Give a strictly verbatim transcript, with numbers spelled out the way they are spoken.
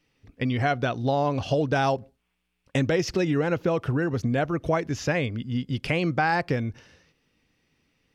and you have that long holdout, and basically your N F L career was never quite the same. You, you came back and